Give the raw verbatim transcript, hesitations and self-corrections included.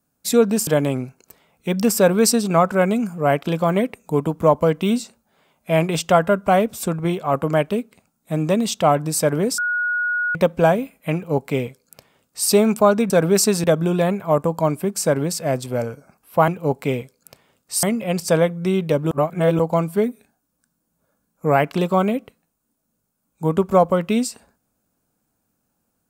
Make sure this is running. If the service is not running, right click on it, go to properties, and starter type should be automatic, and then start the service. Hit apply and OK. Same for the service is W LAN auto config service as well. Find OK. Find and select the W LAN auto config. Right click on it. Go to properties.